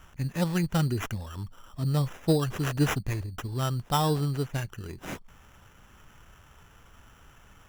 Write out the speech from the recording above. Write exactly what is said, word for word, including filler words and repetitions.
In every thunderstorm, enough force is dissipated to run thousands of factories.